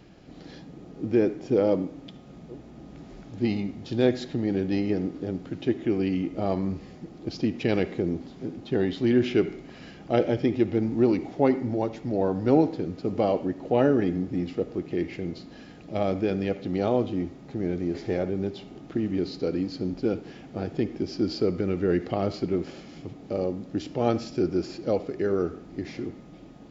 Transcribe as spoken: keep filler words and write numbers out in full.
that um, the genetics community, and, and particularly um, Steve Chanock and Terry's leadership, I, I think have been really quite much more militant about requiring these replications uh, than the epidemiology community has had in its previous studies. And uh, I think this has uh, been a very positive uh, response to this alpha error issue.